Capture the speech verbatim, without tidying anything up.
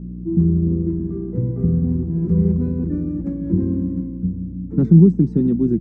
Нашим гостем сегодня будет